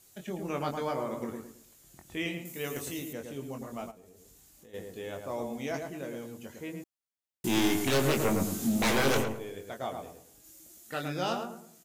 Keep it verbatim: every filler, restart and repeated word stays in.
Ha hecho un remate bárbaro, Jorge. Sí, creo que sí, que ha sido un buen remate. Este, ha estado muy ágil, ha habido mucha gente. Y creo que con valores destacables. Calidad